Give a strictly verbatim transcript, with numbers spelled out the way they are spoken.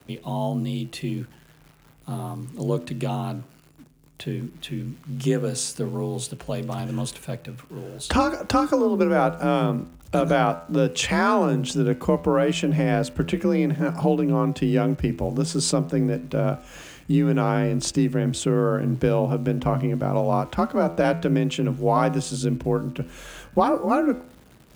We all need to um, look to God to to give us the rules to play by, the most effective rules. Talk talk a little bit about um, about the challenge that a corporation has, particularly in holding on to young people. This is something that uh, you and I and Steve Ramseur and Bill have been talking about a lot. Talk about that dimension of why this is important. To, why why do